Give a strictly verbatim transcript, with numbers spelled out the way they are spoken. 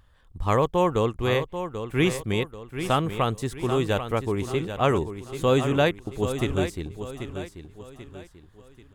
ভাৰতৰ দলটোৱে ত্ৰিশ মে'ত ছান ফ্ৰান্সিস্কোলৈ যাত্ৰা কৰিছিল আৰু ছয় জুলাইত উপস্থিত হৈছিল।